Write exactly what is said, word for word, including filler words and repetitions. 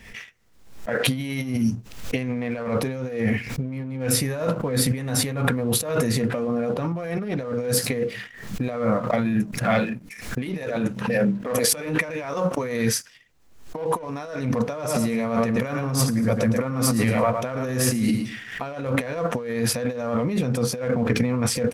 Aquí en el laboratorio de mi universidad, pues si bien hacía lo que me gustaba, te decía, el pago no era tan bueno, y la verdad es que la, al, al líder, al, al profesor encargado, pues poco o nada le importaba si llegaba temprano, si llegaba temprano, si llegaba tarde, si haga lo que haga, pues a él le daba lo mismo. Entonces era como que tenía una cierta